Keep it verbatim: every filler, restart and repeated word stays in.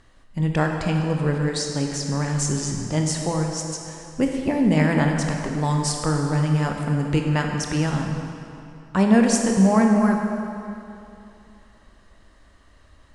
In a dark tangle of rivers, lakes, morasses, and dense forests, with here and there an unexpected long spur running out from the big mountains beyond, I noticed that more and more